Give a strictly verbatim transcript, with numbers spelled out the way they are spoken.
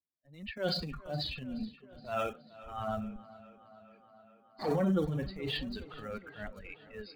an interesting question about um, so one of the limitations of Corrode currently is